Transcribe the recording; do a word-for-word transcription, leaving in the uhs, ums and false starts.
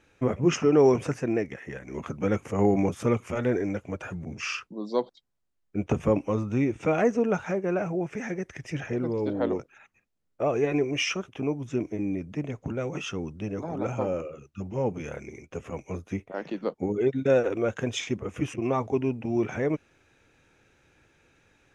ما بحبوش لانه هو مسلسل ناجح يعني، واخد بالك، فهو موصلك فعلا انك ما تحبوش. بالظبط. انت فاهم قصدي؟ فعايز اقول لك حاجه، لا هو في حاجات كتير حاجات حلوه كتير و... حلوه. اه يعني مش شرط نجزم ان الدنيا كلها وحشه والدنيا لا لا طبعا. كلها ضباب، يعني انت فاهم قصدي. اكيد لا. والا ما كانش يبقى فيه صناع جدد، والحياه